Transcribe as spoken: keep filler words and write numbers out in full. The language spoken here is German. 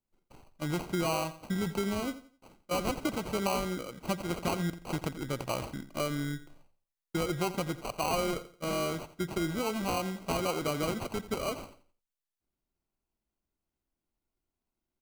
Also für viele Dinge. Äh, ganz kurz, dass wir mal ein Konzept übergreifen. Ähm, für Evoker wird Zahl äh, Spezialisierung haben, Pfeiler oder Range D P S.